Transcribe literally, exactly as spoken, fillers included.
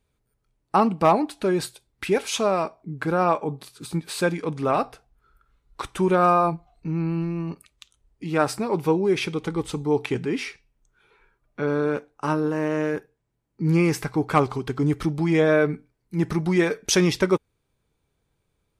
Unbound to jest pierwsza gra od, w serii od lat, która mm, jasne, odwołuje się do tego, co było kiedyś, yy, ale nie jest taką kalką, tego nie próbuje, nie próbuje przenieść tego,